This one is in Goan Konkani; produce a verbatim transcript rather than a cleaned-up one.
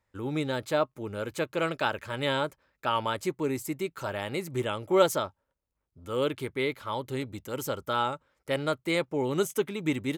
लुमिनाच्या पुनर्चक्रण कारखान्यांत कामाची परिस्थिती खऱ्यांनीच भिरांकूळ आसा. दर खेपेक हांव थंय भितर सरतां तेन्ना तें पळोवनच तकली भिरभिरता.